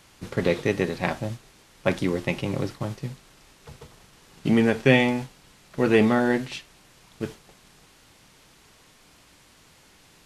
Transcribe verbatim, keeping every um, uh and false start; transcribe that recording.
predicted? Did it happen? Like you were thinking it was going to? You mean the thing where they merge with...